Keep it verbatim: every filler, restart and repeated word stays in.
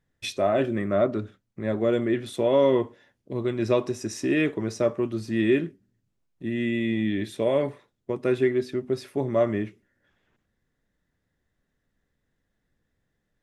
estágio nem nada, né? Agora é mesmo só organizar o T C C, começar a produzir ele e só contagem regressiva para se formar mesmo.